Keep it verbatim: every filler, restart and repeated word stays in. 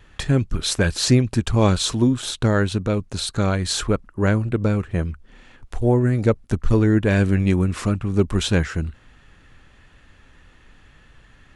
Tempests that seemed to toss loose stars about the sky swept round about him, pouring up the pillared avenue in front of the procession.